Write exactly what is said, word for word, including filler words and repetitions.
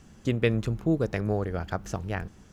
กินเป็นชมพู่กับแตงโมดีกว่าครับสองอย่าง